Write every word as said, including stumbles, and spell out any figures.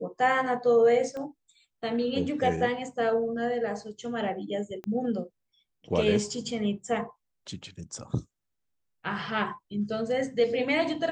Botana, todo eso. También en Ok. Yucatán está una de las ocho maravillas del mundo, ¿Cuál que es es? Chichén Itzá. Chichén Itzá. Ajá, entonces de primera yo te